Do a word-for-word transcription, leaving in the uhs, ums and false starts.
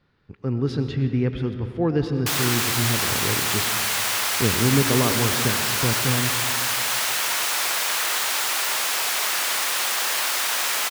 and listen to the episodes before this in the series if you haven't already. Just, it will make a lot more sense. But, um,